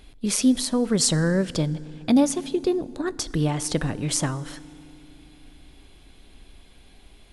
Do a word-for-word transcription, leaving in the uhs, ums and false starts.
You seem so reserved and, and as if you didn't want to be asked about yourself.